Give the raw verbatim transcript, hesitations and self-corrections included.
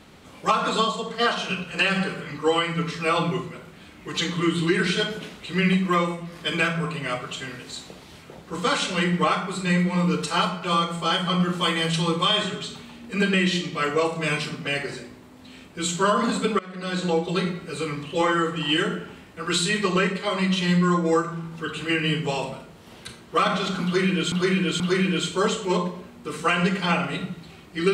Rock is also passionate and active in growing the Trinell movement, which includes leadership, community growth, and networking opportunities. Professionally, Rock was named one of the top dog five hundred financial advisors in the nation by Wealth Management magazine. His firm has been recognized locally as an Employer of the Year and received the Lake County Chamber Award for community involvement. Rock just completed his, completed his, completed his first book, The Friend Economy.